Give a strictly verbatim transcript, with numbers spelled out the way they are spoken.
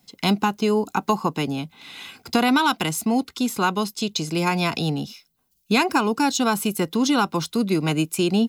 empatiu a pochopenie, ktoré mala pre smútky, slabosti či zlyhania iných. Janka Lukáčová síce túžila po štúdiu medicíny,